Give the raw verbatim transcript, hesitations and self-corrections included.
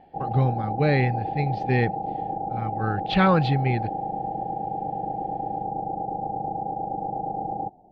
weren't going my way, and the things that uh, were challenging me, the